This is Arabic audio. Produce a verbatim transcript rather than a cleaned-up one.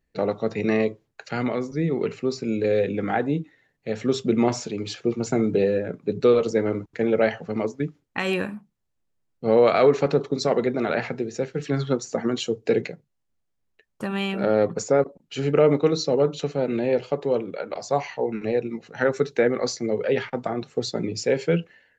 علاقات هناك، فاهم قصدي؟ والفلوس اللي اللي معاه دي هي فلوس بالمصري، مش فلوس مثلا ب- بالدولار زي ما المكان اللي رايحه، فاهم قصدي؟ ايوه. فهو اول فتره بتكون صعبه جدا على اي حد بيسافر، في ناس ما بتستحملش وبترجع. تمام. أه بس انا بشوف برغم من كل الصعوبات بشوفها ان هي الخطوه ال- الاصح، وان هي المف- حاجه المفروض تتعمل اصلا لو اي حد عنده فرصه انه يسافر.